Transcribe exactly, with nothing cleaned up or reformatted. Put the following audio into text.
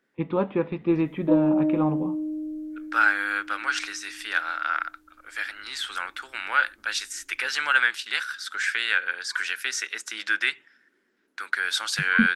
Et toi, tu as fait tes études à, à quel endroit? Bah, euh, bah moi je les ai fait à, à- vers Nice aux alentours. Moi, bah j'ai- c'était quasiment la même filière. Ce que je fais, euh, ce que j'ai fait, c'est S T I deux D. Donc euh, sciences euh,